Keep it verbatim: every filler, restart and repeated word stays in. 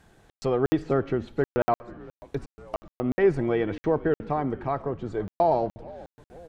So the researchers figured out, it's amazingly, in a short period of time, the cockroaches evolved